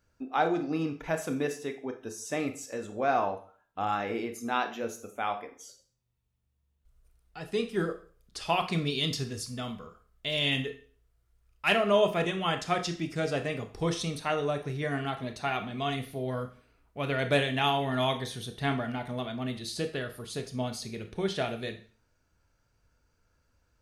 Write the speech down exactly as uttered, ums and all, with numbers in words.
I would lean pessimistic with the Saints as well. Uh, it's not just the Falcons. I think you're talking me into this number. And I don't know if I didn't want to touch it because I think a push seems highly likely here, and I'm not going to tie up my money for whether I bet it now or in August or September. I'm not going to let my money just sit there for six months to get a push out of it.